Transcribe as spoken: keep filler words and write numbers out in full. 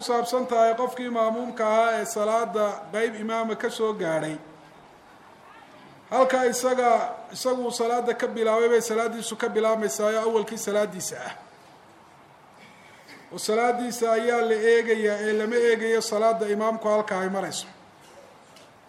saabsan tahay qofkii maamuumka ahaa ee salaada qayb imaama ka soo gaaray halka isaga isagu salaada ka bilaabay bay salaadiisu ka bilaabmaysaa awalkii salaadiisa ah oo salaadiisa ayaa la eegaya ee lama eegayo salaada imaamku halka ay marayso